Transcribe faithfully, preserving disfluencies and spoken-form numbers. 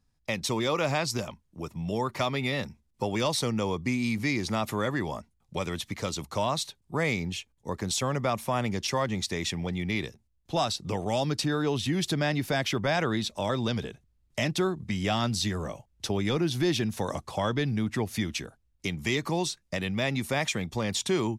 And Toyota has them, with more coming in. But we also know a B E V is not for everyone, whether it's because of cost, range, or concern about finding a charging station when you need it. Plus, the raw materials used to manufacture batteries are limited. Enter Beyond Zero, Toyota's vision for a carbon-neutral future. In vehicles and in manufacturing plants, too,